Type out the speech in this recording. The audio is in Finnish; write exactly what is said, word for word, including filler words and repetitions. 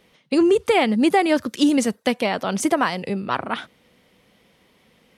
Niin miten, miten jotkut ihmiset tekee ton? Sitä mä en ymmärrä.